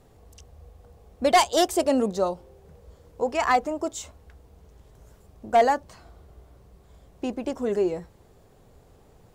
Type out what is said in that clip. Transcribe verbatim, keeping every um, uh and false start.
बेटा एक सेकेंड रुक जाओ। ओके, आई थिंक कुछ गलत पीपीटी खुल गई है।